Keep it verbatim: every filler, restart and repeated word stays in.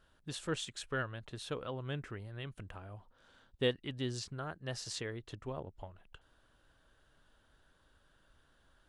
This first experiment is so elementary and infantile that it is not necessary to dwell upon it.